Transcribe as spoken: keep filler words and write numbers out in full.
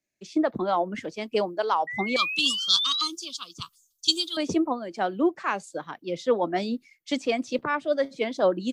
新的朋友，我们首先给我们的老朋友并和安安介绍一下。今天这位新朋友叫 Lucas 哈，也是我们之前奇葩说的选手李